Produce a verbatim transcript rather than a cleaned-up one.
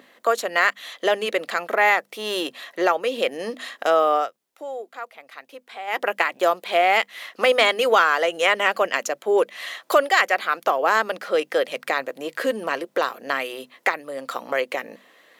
ก็ชนะแล้วนี่เป็นครั้งแรกที่เราไม่เห็นเอ่อผู้เข้าแข่งขันที่แพ้ประกาศยอมแพ้ไม่แมนนี่หว่าอะไรเงี้ยนะคนอาจจะพูดคนก็อาจจะถามต่อว่ามันเคยเกิดเหตุการณ์แบบนี้ขึ้นมาหรือเปล่าในการเมืองของอเมริกัน